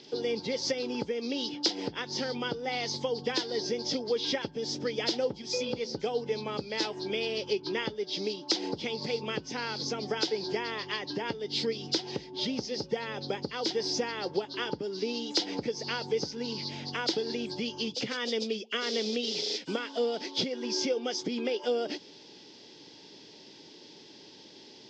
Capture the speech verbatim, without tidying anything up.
Just ain't even me. I turned my last four dollars into a shopping spree. I know you see this gold in my mouth, man. Acknowledge me. Can't pay my tithes. I'm robbing God. Idolatry. Jesus died, but I'll decide what I believe. Cause obviously, I believe the economy honor me. My uh Achilles heel must be made uh.